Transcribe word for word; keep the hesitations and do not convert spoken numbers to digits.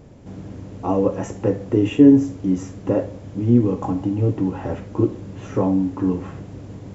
our expectations is that we will continue to have good strong growth